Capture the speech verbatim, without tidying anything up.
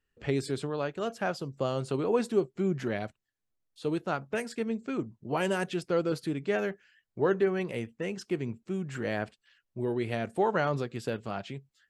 Pacers. So we're like, let's have some fun. So we always do a food draft. So we thought Thanksgiving food, why not just throw those two together? We're doing a Thanksgiving food draft where we had four rounds, like you said, Facci.